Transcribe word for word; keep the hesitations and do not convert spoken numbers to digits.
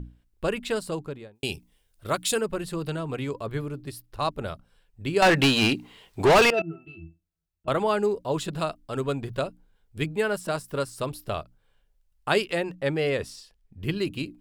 పరీక్షా సౌకర్యాన్ని రక్షణ పరిశోధన మరియు అభివృద్ధి స్థాపన డిఆర్డిఇ, గ్వాలియర్ నుండి పరమాణు ఔషధ అనుబంధిత విజ్ఞాన శాస్త్ర సంస్థ ఐఎన్ఎంఏఎస్, ఢిల్లీకి